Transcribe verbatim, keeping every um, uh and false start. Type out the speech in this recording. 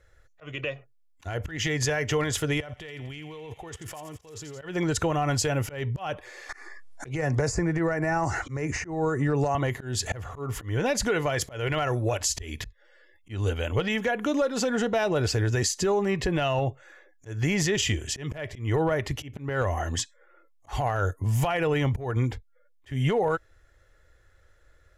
Have a good day. I appreciate Zach joining us for the update. We will, of course, be following closely with everything that's going on in Santa Fe. But, again, best thing to do right now, make sure your lawmakers have heard from you. And that's good advice, by the way, no matter what state you live in. Whether you've got good legislators or bad legislators, they still need to know that these issues impacting your right to keep and bear arms are vitally important to your